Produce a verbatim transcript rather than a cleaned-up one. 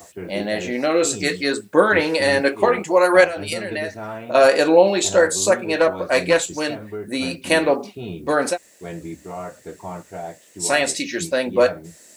And as you notice, it is burning, and according to what I read on the internet, uh, it'll only start sucking it up, I guess, when the candle burns out. When we brought the contract to science teacher's thing, but